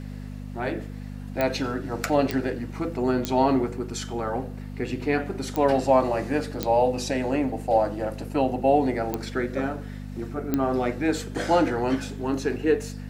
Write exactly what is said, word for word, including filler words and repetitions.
right? That's your, your plunger that you put the lens on with with the scleral, because you can't put the sclerals on like this because all the saline will fall out. You have to fill the bowl and you got to look straight down. You're putting it on like this with the plunger. Once, once it hits